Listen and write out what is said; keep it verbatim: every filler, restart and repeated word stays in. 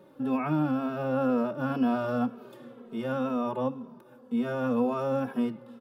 دعاءنا يا رب يا واحد